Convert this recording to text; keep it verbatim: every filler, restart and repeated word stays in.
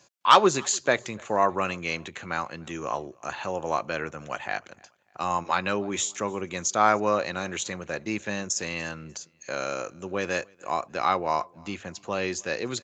I was expecting for our running game to come out and do a, a hell of a lot better than what happened. Um, I know we struggled against Iowa, and I understand with that defense and uh, the way that uh, the Iowa defense plays that it was